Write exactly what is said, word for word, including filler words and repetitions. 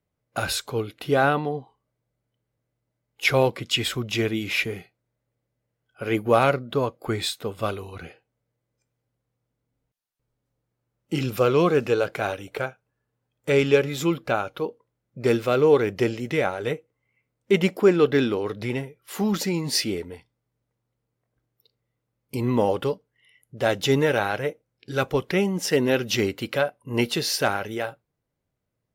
ascoltiamo ciò che ci suggerisce riguardo a questo valore. Il valore della carica è il risultato del valore dell'ideale e di quello dell'ordine fusi insieme, in modo da generare la potenza energetica necessaria